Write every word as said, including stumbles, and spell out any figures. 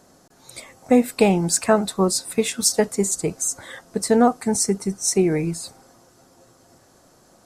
Both games count towards official statistics but are not considered series.